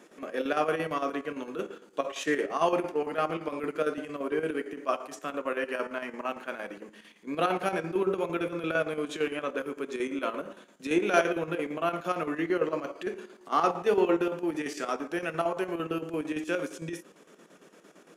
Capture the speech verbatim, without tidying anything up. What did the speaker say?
എല്ലാവരെയും ആദരിക്കുന്നുണ്ട്. പക്ഷേ ആ ഒരു പ്രോഗ്രാമിൽ പങ്കെടുക്കാതിരിക്കുന്ന ഒരേ ഒരു വ്യക്തി പാകിസ്ഥാന്റെ പഴയ ക്യാപ്റ്റനായ ഇമ്രാൻഖാൻ ആയിരിക്കും. ഇമ്രാൻഖാൻ എന്തുകൊണ്ട് പങ്കെടുക്കുന്നില്ല എന്ന് ചോദിച്ചു കഴിഞ്ഞാൽ അദ്ദേഹം ഇപ്പൊ ജയിലിലാണ്. ജയിലിലായതുകൊണ്ട് ഇമ്രാൻഖാൻ ഒഴികെയുള്ള മറ്റ് ആദ്യ വേൾഡ് കപ്പ് വിജയിച്ച ആദ്യത്തെ രണ്ടാമത്തെ വേൾഡ് കപ്പ് വിജയിച്ച വെസ്റ്റ് ഇൻഡീസ്